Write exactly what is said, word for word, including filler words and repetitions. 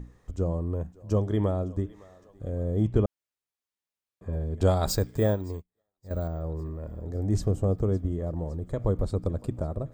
John, John Grimaldi, eh, Ito eh, già a sette anni era un grandissimo suonatore di armonica, poi è passato alla chitarra